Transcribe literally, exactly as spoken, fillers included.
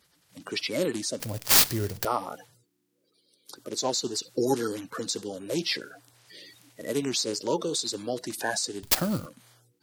In Christianity, something like the Spirit of God. But it's also this ordering principle in nature. And Edinger says logos is a multifaceted term.